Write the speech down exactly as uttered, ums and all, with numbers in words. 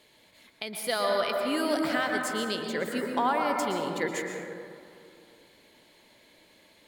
And so if you have a teenager, if you are a teenager,